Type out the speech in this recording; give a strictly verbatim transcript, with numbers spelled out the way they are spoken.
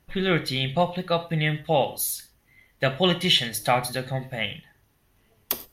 popularity in public opinion polls, the politician started a campaign.